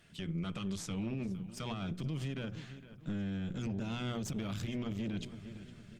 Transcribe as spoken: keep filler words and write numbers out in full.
que na tradução, sei lá, tudo vira é, andar, sabe, a rima vira tipo